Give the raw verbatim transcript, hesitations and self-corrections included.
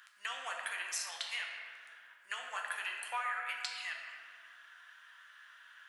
No one could insult him. No one could inquire into him.